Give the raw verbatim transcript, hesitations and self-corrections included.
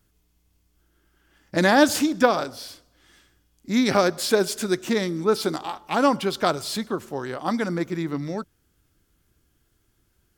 And as he does, Ehud says to the king, listen, I don't just got a secret for you. I'm going to make it even more.